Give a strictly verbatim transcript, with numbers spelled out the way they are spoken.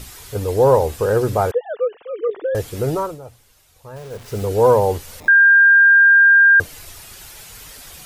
in the world for everybody. There's not enough planets in the world